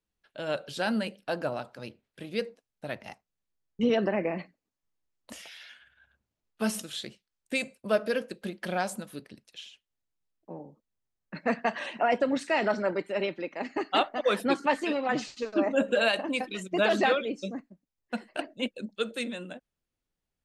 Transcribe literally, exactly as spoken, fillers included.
э, Жанной Агалаковой. Привет, дорогая. Привет, дорогая. Послушай, ты, во-первых, ты прекрасно выглядишь. О. А это мужская должна быть реплика. А пофиг. Но спасибо большое. Да, от них Ты тоже разожжешься. отлично. Нет, вот именно.